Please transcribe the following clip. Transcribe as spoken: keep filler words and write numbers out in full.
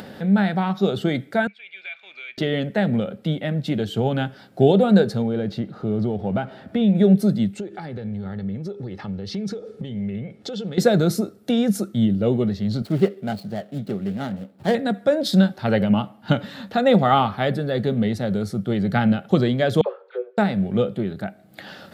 迈巴赫，所以干脆就在后者接任戴姆勒 D M G 的时候呢，果断的成为了其合作伙伴，并用自己最爱的女儿的名字为他们的新车命名。这是梅赛德斯第一次以 logo 的形式出现，那是在一九零二年。哎，那奔驰呢？他在干嘛？他那会儿啊，还正在跟梅赛德斯对着干呢，或者应该说跟戴姆勒对着干。